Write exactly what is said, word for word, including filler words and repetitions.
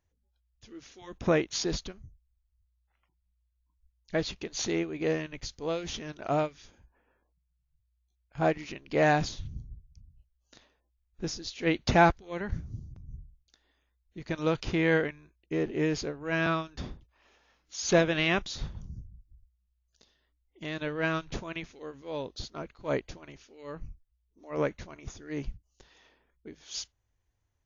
through four-plate system. As you can see, we get an explosion of hydrogen gas. This is straight tap water. You can look here and it is around seven amps and around twenty-four volts, not quite twenty-four, more like twenty-three. We've